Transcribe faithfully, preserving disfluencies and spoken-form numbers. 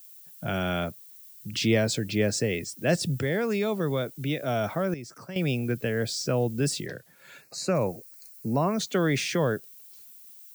uh, G S or G S As. That's barely over what B uh, Harley's claiming that they're sold this year. So, long story short,